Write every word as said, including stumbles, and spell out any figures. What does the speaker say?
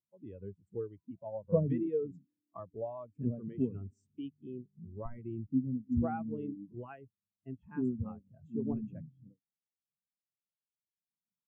all the others. It's where we keep all of our Friday. videos, our blogs, information on speaking, writing, traveling, life, and past podcasts. You'll want to check it out.